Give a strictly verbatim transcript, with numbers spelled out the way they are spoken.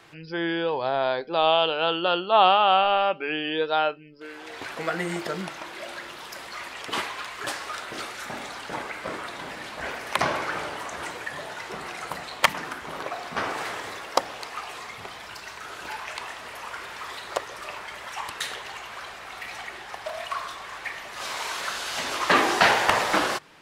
Kembali kami.